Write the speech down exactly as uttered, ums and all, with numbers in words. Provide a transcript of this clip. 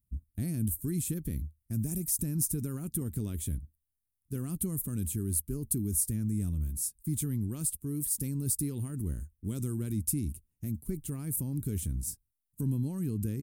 and free shipping, and that extends to their outdoor collection. Their outdoor furniture is built to withstand the elements, featuring rust-proof stainless steel hardware, weather-ready teak, and quick-dry foam cushions. For Memorial Day,